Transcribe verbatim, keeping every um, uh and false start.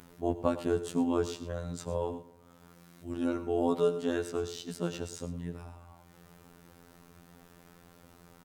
못 박혀 죽으시면서 우리를 모든 죄에서 씻으셨습니다.